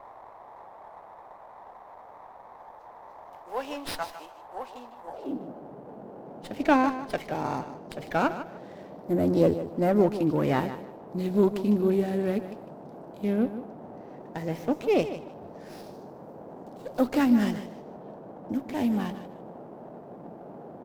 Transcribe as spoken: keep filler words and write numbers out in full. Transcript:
wohin, Safi? Wohin, wohin? Safika, Safika, Safika. Ne menjél, ne walkingoljál. Ne walkingoljál meg. Jó? Az lesz oké? Okay? Oké, okay, man. Oké, okay, man.